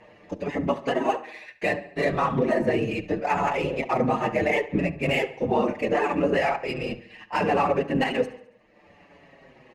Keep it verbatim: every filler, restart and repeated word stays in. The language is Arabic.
كنت بحب اختارها، كانت معموله زي بتبقى يعني اربع عجلات من الجناب كبار كده، عامله زي يعني عجله عربيه النقل بس